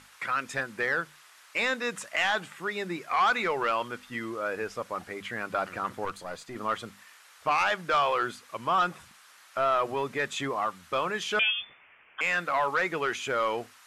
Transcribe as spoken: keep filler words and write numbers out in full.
content there. And it's ad-free in the audio realm if you uh, hit us up on patreon.com forward slash Stephen Larson. five dollars a month uh, will get you our bonus show and our regular show